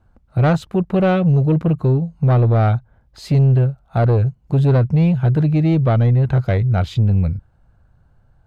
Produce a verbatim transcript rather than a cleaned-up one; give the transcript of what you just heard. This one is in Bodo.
राजपुतफोरा मुगलफोरखौ मालवा, सिन्ध आरो गुजरातनि हादोरगिरि बानायनो थाखाय नारसिनदोंमोन।